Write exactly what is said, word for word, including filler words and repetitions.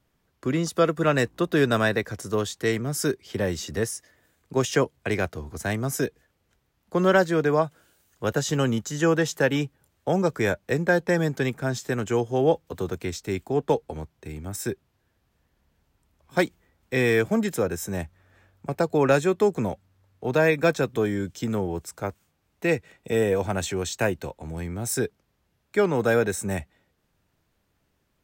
プリンシパルプラネットという名前で活動しています平石です。ご視聴ありがとうございます。このラジオでは私の日常でしたり音楽やエンターテインメントに関しての情報をお届けしていこうと思っています。はい、えー、本日はですねまたこうラジオトークのお題ガチャという機能を使って、えー、お話をしたいと思います。今日のお題はですね、